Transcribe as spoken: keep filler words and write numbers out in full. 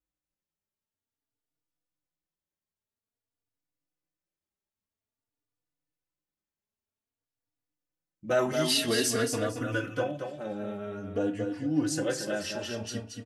Bah oui, ouais, c'est vrai qu'on a un peu le même temps. Euh, bah du coup, c'est vrai que ça a changé un petit